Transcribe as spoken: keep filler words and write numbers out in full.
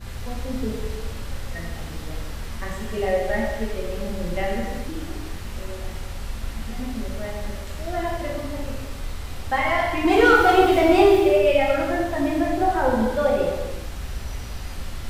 con futuro. Así que la verdad es que tenemos un gran desafío. Todas las preguntas que... Para, primero, para que también eh, la conozcan también nuestros auditores.